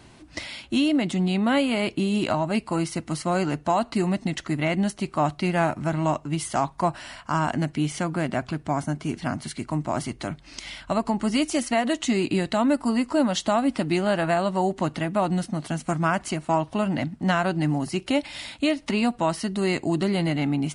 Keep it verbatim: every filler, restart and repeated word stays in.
I među njima je i ovaj koji se po svojoj lepoti i umetničkoj vrednosti kotira vrlo visoko, a napisao ga je dakle poznati francuski kompozitor. Ova kompozicija svedoči i o tome koliko je maštovita bila Ravelova upotreba, odnosno transformacija folklorne narodne muzike, jer trio posjeduje udaljene reminiscencije